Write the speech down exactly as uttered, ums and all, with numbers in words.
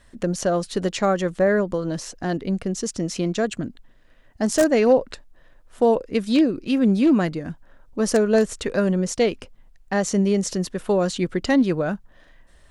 themselves to the charge of variableness and inconsistency in judgment. And so they ought. For if you, even you, my dear, were so loath to own a mistake, as in the instance before us you pretend you were,